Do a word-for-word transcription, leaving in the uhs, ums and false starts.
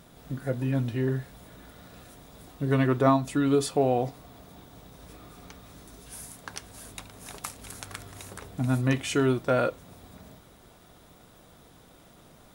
Grab the end here. We're going to go down through this hole and then make sure that that